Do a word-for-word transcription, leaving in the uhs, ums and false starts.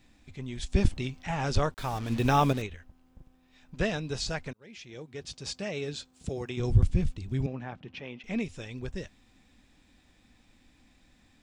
We can use fifty as our common denominator. Then the second ratio gets to stay as forty over fifty. We won't have to change anything with it.